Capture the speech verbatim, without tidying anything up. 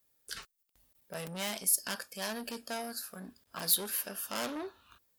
Bei mir ist acht Jahre gedauert von Asurverfahren.